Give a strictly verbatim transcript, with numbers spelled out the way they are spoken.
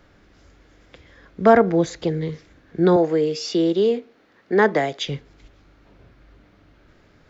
барбоскины новые серии на даче